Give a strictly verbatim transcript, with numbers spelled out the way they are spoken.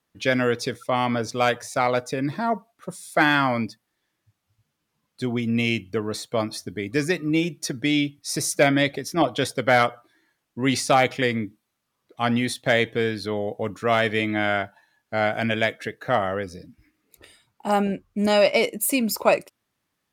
generative farmers like Salatin, how profound do we need the response to be? Does it need to be systemic? It's not just about recycling our newspapers or, or driving a, uh, an electric car, is it? Um, no, it, it seems quite